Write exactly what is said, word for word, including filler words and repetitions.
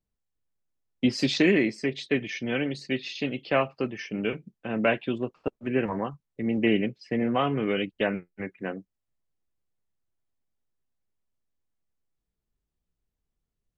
İsviçre'yi de İsveç'te düşünüyorum. İsveç için iki hafta düşündüm. Ee, belki uzatabilirim ama emin değilim. Senin var mı böyle gelme planı?